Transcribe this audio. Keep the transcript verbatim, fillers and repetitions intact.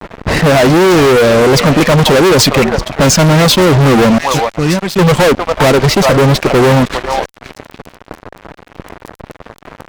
allí eh, les complica mucho la vida, así que pensando en eso es muy bueno. ¿Podría haber sido mejor? Claro que sí, sabemos que podíamos